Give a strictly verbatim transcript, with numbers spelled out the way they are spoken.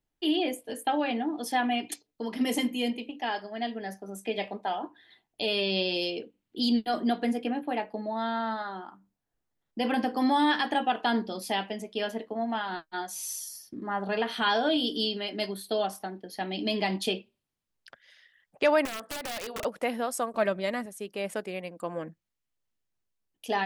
Sí, esto está bueno. O sea, me, como que me sentí identificada como en algunas cosas que ella contaba. Eh, y no, no pensé que me fuera como a, de pronto como a atrapar tanto. O sea, pensé que iba a ser como más, más relajado y, y me, me gustó bastante. O sea, me, me enganché. Qué bueno, claro, y u- ustedes dos son colombianas, así que eso tienen en común. Claro.